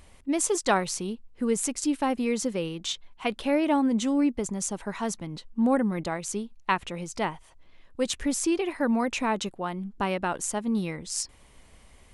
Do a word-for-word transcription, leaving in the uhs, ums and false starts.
Missus Darcy, who is sixty-five years of age, had carried on the jewelry business of her husband, Mortimer Darcy, after his death, which preceded her more tragic one by about seven years.